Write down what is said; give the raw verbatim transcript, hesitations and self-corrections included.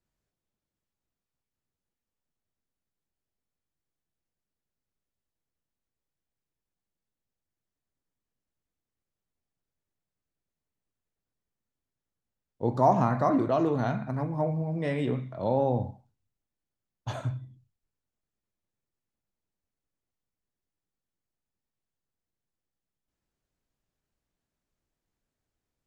Ủa có hả? Có vụ đó luôn hả? Anh không không không nghe cái vụ. Ồ.